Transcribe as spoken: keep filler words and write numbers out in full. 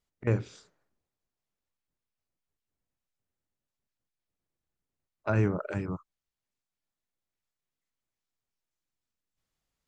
كاف. ايوه ايوه.